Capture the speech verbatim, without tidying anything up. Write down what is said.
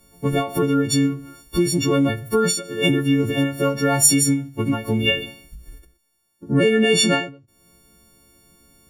Without further ado, please enjoy my first interview of the N F L draft season with Michael Mieti. Raider Nation.